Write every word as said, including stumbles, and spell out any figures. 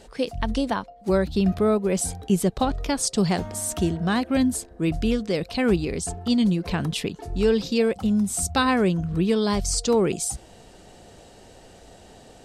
Quit, I've give up. Work in Progress is a podcast to help skilled migrants rebuild their careers in a new country. You'll hear inspiring real-life stories,